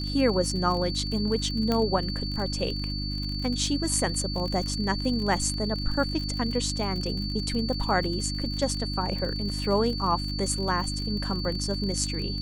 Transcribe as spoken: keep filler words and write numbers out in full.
Here was knowledge in which no one could partake, and she was sensible that nothing less than a perfect understanding between the parties could justify her in throwing off this last encumbrance of mystery.